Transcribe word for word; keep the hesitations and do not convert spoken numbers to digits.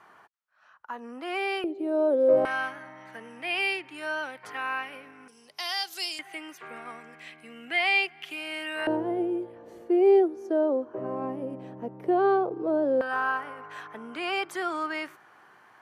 I need your love, I need your time. When everything's wrong, you make it right. I feel so high, I come alive. I need to be